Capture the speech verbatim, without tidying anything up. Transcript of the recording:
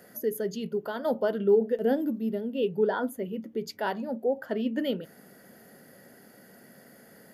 से सजी दुकानों पर लोग रंग बिरंगे गुलाल सहित पिचकारियों को खरीदने में